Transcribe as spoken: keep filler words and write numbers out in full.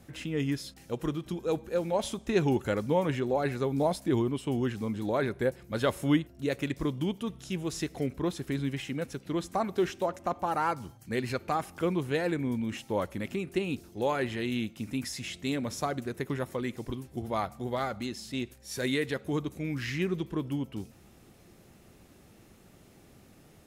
tinha isso. É o produto, é o, é o nosso terror, cara. Donos de lojas é o nosso terror. Eu não sou hoje dono de loja até, mas já fui. E é aquele produto que você comprou, você fez um investimento, você trouxe, tá no teu estoque, tá parado, né? Ele já tá ficando velho no, no estoque, né? Quem tem loja aí, quem tem sistema, sabe? Até que eu já falei que é o produto curva A, curva A, B, C. Isso aí é de acordo com o giro do produto.